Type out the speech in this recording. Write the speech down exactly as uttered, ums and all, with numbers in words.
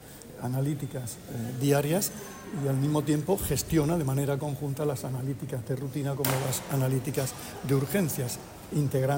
analíticas eh, diarias y al mismo tiempo gestiona de manera conjunta las analíticas de rutina como las analíticas de urgencias, integrando